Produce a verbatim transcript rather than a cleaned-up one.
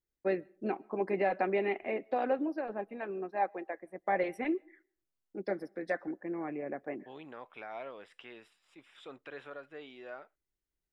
pues no, como que ya también eh, eh, todos los museos al final uno se da cuenta que se parecen, entonces pues ya como que no valía la pena. Uy, no, claro, es que si son tres horas de ida.